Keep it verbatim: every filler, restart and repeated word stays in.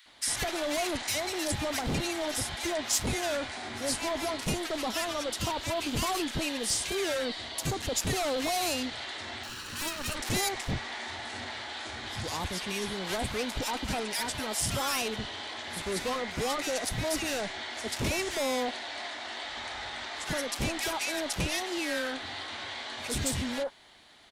Stepping away is ending this one by hitting over the steel chair. There's Roadblock Kingdom behind on the top rope. Harley taking the spear, puts the chair away. Elbow kick. The offense using the referee to occupy the action outside. There's going Blanca exposing a, a table. Trying to take out Anna Pan here. It's going to be